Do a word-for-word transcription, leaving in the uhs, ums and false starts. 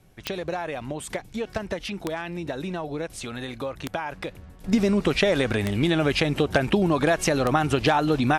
Per celebrare a Mosca gli ottantacinque anni dall'inaugurazione del Gorky Park, divenuto celebre nel millenovecentottantuno grazie al romanzo giallo di Mark